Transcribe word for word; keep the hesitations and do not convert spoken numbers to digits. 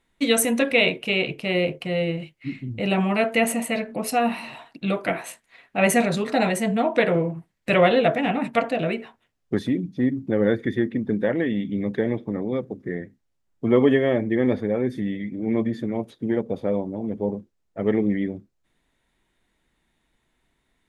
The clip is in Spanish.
Yo siento que, que, que, que el amor te hace hacer cosas locas. A veces resultan, a veces no, pero, pero vale la pena, ¿no? Es parte de la vida. Pues sí, sí, la verdad es que sí hay que intentarle y, y no quedarnos con la duda porque pues luego llegan, llegan las edades y uno dice, no, pues qué hubiera pasado, ¿no? Mejor haberlo vivido.